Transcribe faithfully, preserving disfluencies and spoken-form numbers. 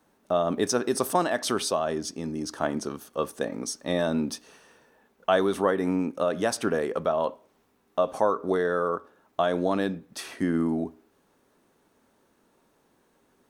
Um, it's a it's a fun exercise in these kinds of, of things. And I was writing uh, yesterday about a part where I wanted to